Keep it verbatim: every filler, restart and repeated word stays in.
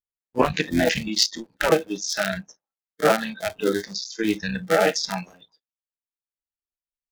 Rocket imagine is to covered with sand, running up the little street in the bright sunlight.